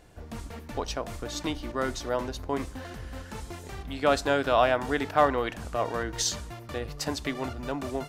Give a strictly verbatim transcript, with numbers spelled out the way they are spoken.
Watch out for sneaky rogues around this point. You guys know that I am really paranoid about rogues. They tend to be one of the number one